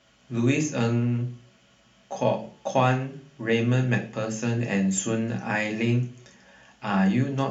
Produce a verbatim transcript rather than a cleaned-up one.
Louis Ng Kok Kwang Ronald MacPherson and Soon Ai Ling are you not